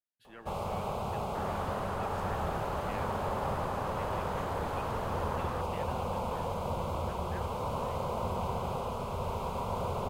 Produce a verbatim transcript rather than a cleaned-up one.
She never saw him.